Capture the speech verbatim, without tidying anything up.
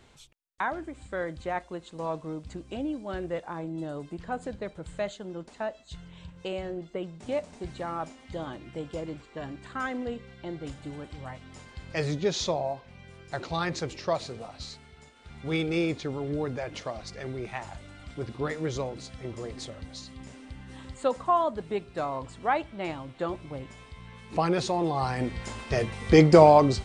I would refer Jack Litch Law Group to anyone that I know because of their professional touch, and they get the job done. They get it done timely, and they do it right. As you just saw, our clients have trusted us. We need to reward that trust, and we have, with great results and great service. So call the big dogs right now. Don't wait. Find us online at big dogs